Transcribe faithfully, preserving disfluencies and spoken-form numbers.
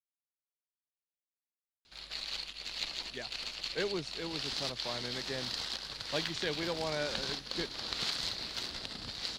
Yeah, it was it was a ton of fun, and again, like you said, we don't want to get